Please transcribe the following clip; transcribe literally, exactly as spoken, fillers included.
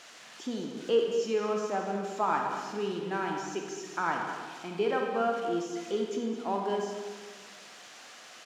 T eight zero seven five three nine six I, and date of birth is eighteenth August